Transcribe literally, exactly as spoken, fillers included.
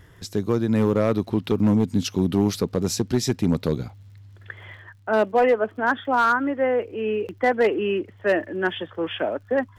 Ste godine u radu kulturno-umjetničkog društva, pa da se prisjetimo toga. Bolje vas našla, Amire, i tebe i sve naše slušaoce.